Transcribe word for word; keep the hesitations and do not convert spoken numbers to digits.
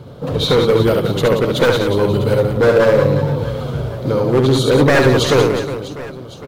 It shows that we got to control penetration a little bit better. But, um, no, we're just, everybody's in the story.